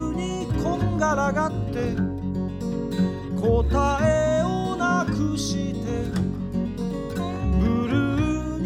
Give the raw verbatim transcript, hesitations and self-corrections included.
こんがらがって答えをなくして